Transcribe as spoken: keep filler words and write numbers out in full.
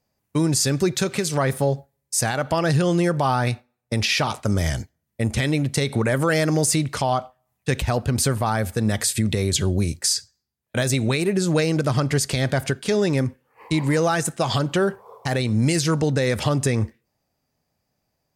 Boone simply took his rifle, sat up on a hill nearby, and shot the man, intending to take whatever animals he'd caught to help him survive the next few days or weeks. But as he waded his way into the hunter's camp after killing him, he'd realized that the hunter had a miserable day of hunting